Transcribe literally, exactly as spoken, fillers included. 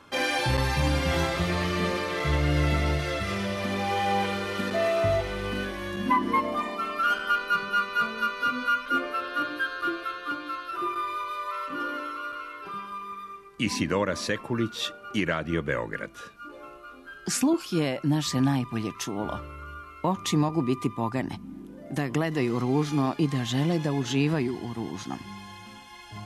Isidora Sekulić i Radio Beograd. Sluh je naše najbolje čulo. Oči mogu biti pogane, da gledaju ružno i da žele da uživaju u ružnom.